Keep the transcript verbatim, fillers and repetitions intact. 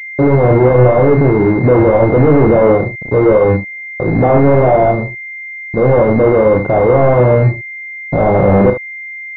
Nhưng mà như ông nói thì bây giờ anh có biết gì đâu, bây giờ bao nhiêu là đúng rồi, bây giờ cái uh, uh,